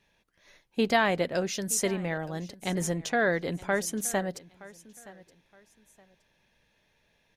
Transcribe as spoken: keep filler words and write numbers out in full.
He died at Ocean City, Maryland, and is interred in Parsons Cemetery.